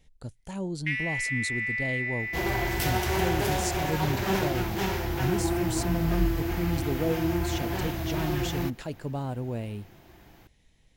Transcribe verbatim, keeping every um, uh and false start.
a thousand blossoms with the day woke, and petals scattered into clay. And this from summer month that brings the rose shall take Jamshid and Kaikobad away.